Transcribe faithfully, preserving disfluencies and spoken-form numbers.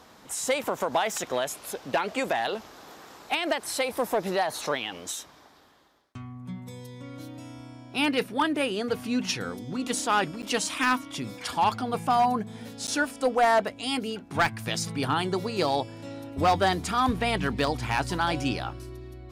It's safer for bicyclists, dankjewel, and that's safer for pedestrians. And if one day in the future we decide we just have to talk on the phone, surf the web, and eat breakfast behind the wheel, well then Tom Vanderbilt has an idea.